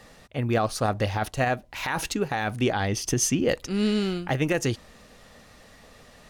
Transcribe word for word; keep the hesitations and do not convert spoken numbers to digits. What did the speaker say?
And we also have they have to have have to have the eyes to see it. Mm. I think that's a